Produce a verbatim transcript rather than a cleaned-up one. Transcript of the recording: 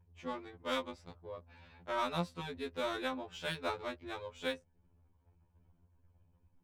черных брабусах, вот. Она стоит где-то лямов шесть, да, давайте лямов шесть.